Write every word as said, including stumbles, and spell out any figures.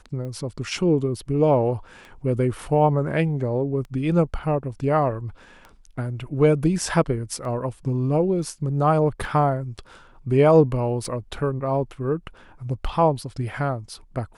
softness of the shoulders below, where they form an angle with the inner part of the arm, and where these habits are of the lowest menial kind, the elbows are turned outward and the palms of the hands backward.